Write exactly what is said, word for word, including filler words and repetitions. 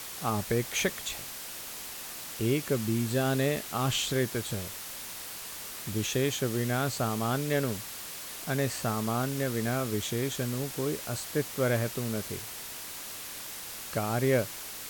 આપેક્ષક છે, એકબીજાને આશ્રિત છે. વિશેષ વિના સામાન્યનું અને સામાન્ય વિના વિશેષનું કોઈ અસ્તિત્વ રહેતું નથી. કાર્ય